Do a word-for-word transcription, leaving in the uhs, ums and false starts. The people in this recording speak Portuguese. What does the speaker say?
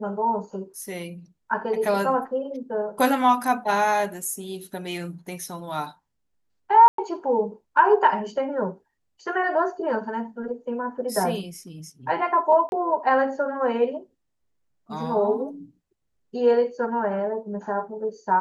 na bolsa. Sei. Aquele, Aquela aquela quinta. coisa mal acabada, assim, fica meio tensão no ar. É tipo, aí tá, a gente terminou. A gente também era duas crianças, né? Sem maturidade. Sim, sim, sim. Aí daqui a pouco ela adicionou ele de Ó, novo. E ele adicionou ela, começaram a conversar.